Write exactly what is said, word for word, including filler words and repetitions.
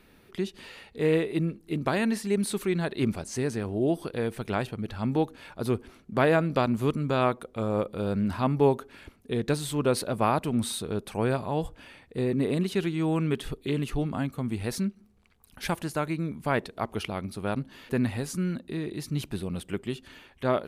In, in Bayern ist die Lebenszufriedenheit ebenfalls sehr, sehr hoch, äh, vergleichbar mit Hamburg. Also Bayern, Baden-Württemberg, äh, äh, Hamburg, äh, das ist so das Erwartungstreue auch. Äh, eine ähnliche Region mit ähnlich hohem Einkommen wie Hessen schafft es dagegen weit abgeschlagen zu werden. Denn Hessen äh, ist nicht besonders glücklich. Da